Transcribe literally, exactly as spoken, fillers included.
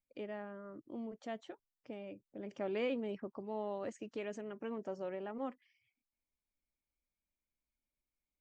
era un muchacho que, con el que hablé y me dijo como, es que quiero hacer una pregunta sobre el amor.